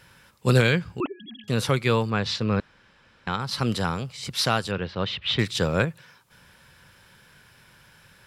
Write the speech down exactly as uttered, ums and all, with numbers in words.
오늘 설교 말씀은 삼 장 십사 절에서 십칠 절